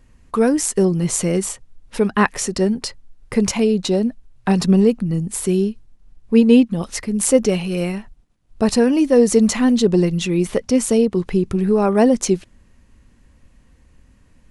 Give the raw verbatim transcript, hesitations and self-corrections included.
Gross illnesses, from accident, contagion, and malignancy, we need not consider here, but only those intangible injuries that disable people who are relative